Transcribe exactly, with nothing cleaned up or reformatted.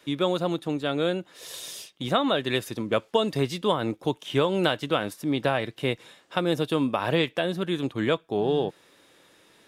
유병호 사무총장은 이상한 말들을 했어요. 좀 몇 번 되지도 않고 기억나지도 않습니다. 이렇게 하면서 좀 말을 딴소리를 좀 돌렸고 음.